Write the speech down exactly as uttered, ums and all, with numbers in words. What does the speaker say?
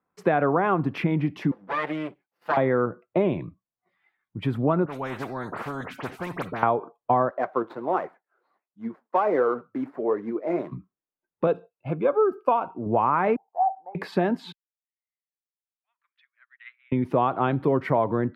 that around to change it to ready, fire, aim, which is one of the ways that we're encouraged to think about our efforts in life. You fire before you aim. But have you ever thought why that makes sense? Welcome to Everyday New Thought. I'm Thor Chalgren.